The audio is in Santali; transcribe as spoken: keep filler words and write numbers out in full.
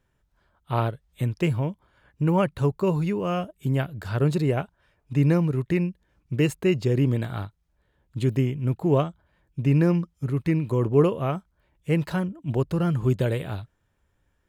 ᱟᱨ ᱮᱱᱛᱮᱦᱚᱸ ᱱᱚᱶᱟ ᱴᱷᱟᱹᱣᱠᱟᱹ ᱦᱩᱭᱩᱜᱼᱟ ᱤᱧᱟᱹᱜ ᱜᱷᱟᱨᱚᱸᱡᱽ ᱨᱮᱭᱟᱜ ᱫᱤᱱᱟᱹᱢ ᱨᱩᱴᱤᱱ ᱵᱮᱥᱛᱮ ᱡᱟᱹᱨᱤ ᱢᱮᱱᱟᱜᱼᱟ ᱾ ᱡᱩᱫᱤ ᱱᱩᱠᱩᱣᱟᱜ ᱫᱤᱱᱟᱹᱢ ᱨᱩᱴᱤᱱ ᱜᱚᱲᱵᱚᱲᱚᱜᱼᱟ, ᱮᱱᱠᱷᱟᱱ ᱵᱚᱛᱚᱨᱟᱱ ᱦᱩᱭ ᱫᱟᱲᱮᱭᱟᱜᱼᱟ ᱾